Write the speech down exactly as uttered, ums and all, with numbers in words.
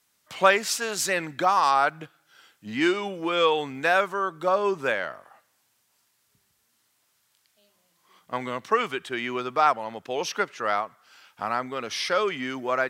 places in God, you will never go there. I'm going to prove it to you with the Bible. I'm going to pull a scripture out, and I'm going to show you what I